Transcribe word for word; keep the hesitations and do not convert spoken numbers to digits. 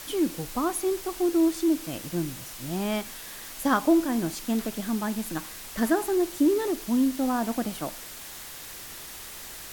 じゅうごパーセント ほどを占めているんですね。さあ、今回の試験的販売ですが、田澤さんが気になるポイントはどこでしょう？